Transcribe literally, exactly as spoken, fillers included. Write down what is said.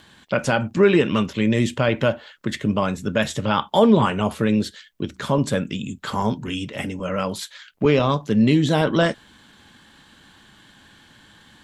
That's our brilliant monthly newspaper, which combines the best of our online offerings with content that you can't read anywhere else. We are the news outlet